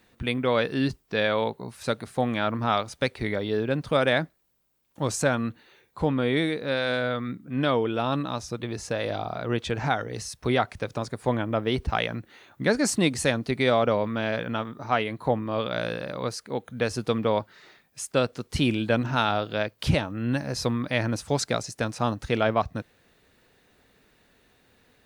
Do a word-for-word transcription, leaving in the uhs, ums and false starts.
då är ute och, och försöker fånga de här späckhuggarljuden, tror jag det. Och sen kommer ju eh, Nolan, alltså det vill säga Richard Harris, på jakt efter att han ska fånga den där vithajen. En ganska snygg scen tycker jag då, med när hajen kommer eh, och, och dessutom då stöter till den här eh, Ken som är hennes forskarassistent, så han trillar i vattnet.